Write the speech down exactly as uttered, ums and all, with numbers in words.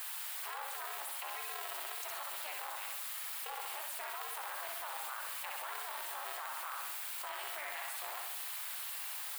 Planning for your next trip?